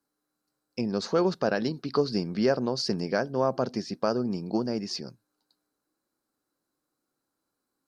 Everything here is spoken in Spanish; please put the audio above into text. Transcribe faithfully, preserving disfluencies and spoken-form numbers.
En los Juegos Paralímpicos de Invierno Senegal no ha participado en ninguna edición.